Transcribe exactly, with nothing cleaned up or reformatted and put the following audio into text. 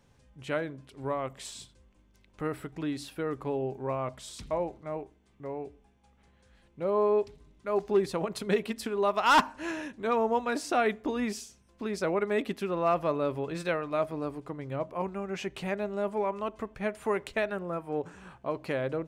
giant rocks. Perfectly spherical rocks. Oh, no, no. No, no, please. I want to make it to the lava. Ah! No, I'm on my side. Please, please. I want to make it to the lava level. Is there a lava level coming up? Oh, no, there's a cannon level. I'm not prepared for a cannon level. Okay, I don't